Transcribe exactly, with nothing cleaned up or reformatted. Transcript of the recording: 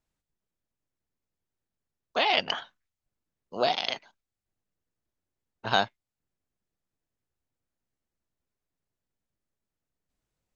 Bueno, bueno. Ajá.